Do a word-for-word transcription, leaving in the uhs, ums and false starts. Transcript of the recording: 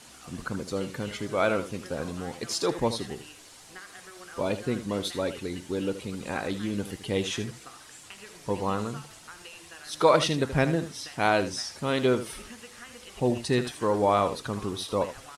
and become its own country, but I don't think that anymore. It's still possible, but I think most likely we're looking at a unification of Ireland. Scottish independence has kind of halted for a while. It's come to a stop.